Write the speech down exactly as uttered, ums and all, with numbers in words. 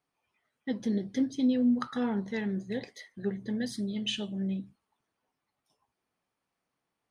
Ad d-neddem tin iwumi qqaren talemdalt d uletma-s n yimceḍ-nni.